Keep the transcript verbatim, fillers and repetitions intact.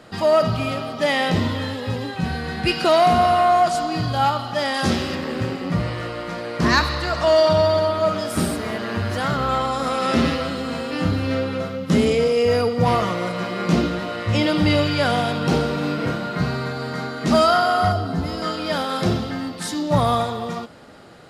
Forgive them because we love them. After all is said and done, they're one in a million, a million to one.